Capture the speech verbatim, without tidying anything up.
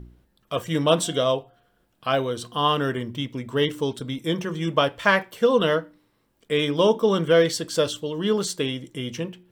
A few months ago, I was honored and deeply grateful to be interviewed by Pat Kilner, a local and very successful real estate agent